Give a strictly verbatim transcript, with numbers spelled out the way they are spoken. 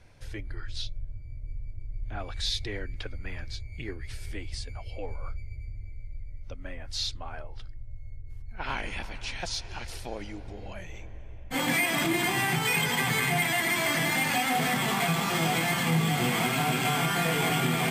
Fingers. Alex stared into the man's eerie face in horror. The man smiled. I have a chestnut for you, boy.